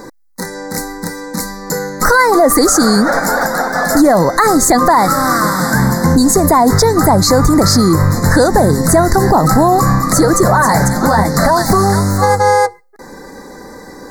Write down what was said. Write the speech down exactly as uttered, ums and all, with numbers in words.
快乐随行，有爱相伴。您现在正在收听的是河北交通广播九九二晚高峰。